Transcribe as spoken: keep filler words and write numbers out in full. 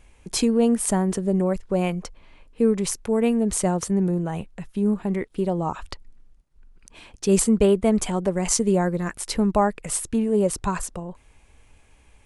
the two winged sons of the north wind, who were disporting themselves in the moonlight a few hundred feet aloft. Jason bade them tell the rest of the Argonauts to embark as speedily as possible.